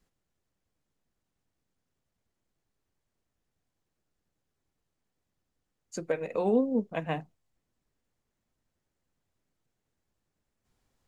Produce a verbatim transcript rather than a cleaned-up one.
Super, uh, ajá.